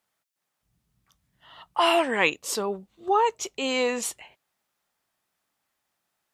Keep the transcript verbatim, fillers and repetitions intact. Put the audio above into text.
All right, so what is